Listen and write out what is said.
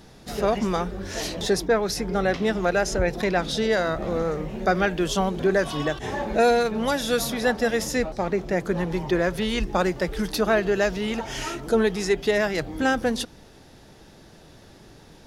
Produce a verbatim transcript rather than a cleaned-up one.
Forme. J'espère aussi que dans l'avenir, voilà, ça va être élargi à euh, pas mal de gens de la ville. Euh, moi, je suis intéressée par l'état économique de la ville, par l'état culturel de la ville. Comme le disait Pierre, il y a plein, plein de choses.